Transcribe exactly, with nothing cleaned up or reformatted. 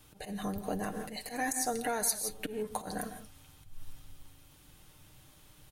پنهان کنم. بهتر است آن را از خود دور کنم.